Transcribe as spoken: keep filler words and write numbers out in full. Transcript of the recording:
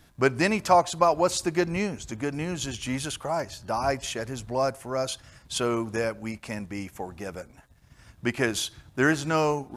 But then he talks about what's the good news. The good news is Jesus Christ died, shed his blood for us so that we can be forgiven. Because there is no